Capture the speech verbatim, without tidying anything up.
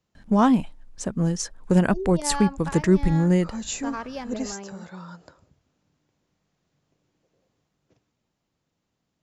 Why? Said Liz, with an upward iya, sweep of the drooping lid. Хочу в ресторан.